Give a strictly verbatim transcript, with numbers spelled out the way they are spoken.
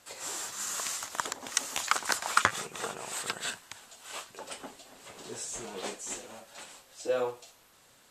This is not a good setup. So,